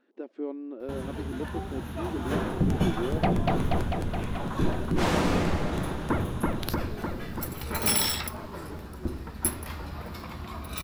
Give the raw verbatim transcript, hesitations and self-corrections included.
Dafür äh, habe ich in letzter Zeit viel gelesen.